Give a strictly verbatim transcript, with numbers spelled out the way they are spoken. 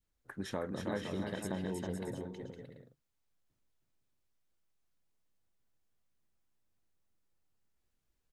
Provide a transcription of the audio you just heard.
Dışarıdan her şeyin kendine olacak yok ya.